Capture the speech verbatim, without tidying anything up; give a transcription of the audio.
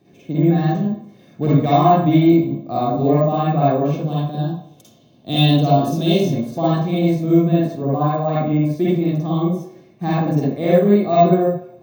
Can you imagine? Would God be uh, glorified by worship like that? And uh, it's amazing. Spontaneous movements, revival-like meetings, speaking in tongues happens in every other